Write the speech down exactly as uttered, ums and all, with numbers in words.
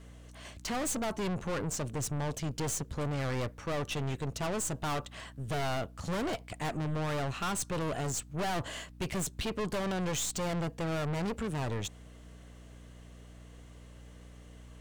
Tell us about the importance of this multidisciplinary approach, and you can tell us about the clinic at Memorial Hospital as well, because people don't understand that there are many providers.